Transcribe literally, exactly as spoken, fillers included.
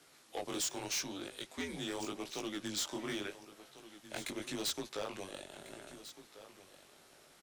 opere sconosciute, e quindi è un repertorio che devi scoprire, anche per chi va a ascoltarlo è